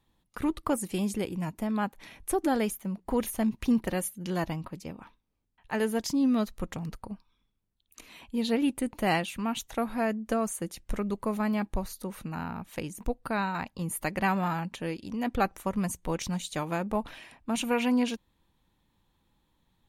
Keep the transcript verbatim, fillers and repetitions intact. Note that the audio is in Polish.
Krótko, zwięźle i na temat, co dalej z tym kursem Pinterest dla rękodzieła. Ale zacznijmy od początku. Jeżeli Ty też masz trochę dosyć produkowania postów na Facebooka, Instagrama czy inne platformy społecznościowe, bo masz wrażenie, że